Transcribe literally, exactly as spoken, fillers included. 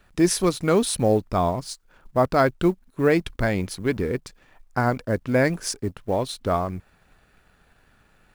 This was no small task, but I took great pains with it, and at length it was done.